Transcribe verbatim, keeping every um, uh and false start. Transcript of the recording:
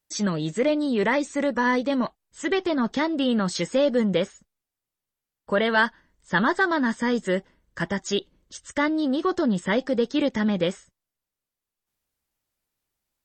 子のいずれに由来する場合でも、すべてのキャンディーの主成分です。これは、様々なサイズ、形、質感に見事に細工できるためです。